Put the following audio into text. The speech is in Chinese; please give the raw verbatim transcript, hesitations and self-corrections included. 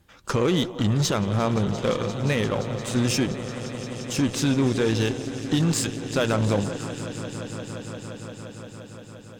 可以影响他们的内容资讯，去置入这些因子在当中。